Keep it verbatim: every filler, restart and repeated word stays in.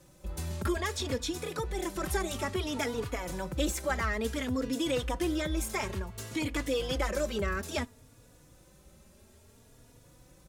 Con acido citrico per rafforzare i capelli dall'interno e squalane per ammorbidire i capelli all'esterno. Per capelli da rovinati a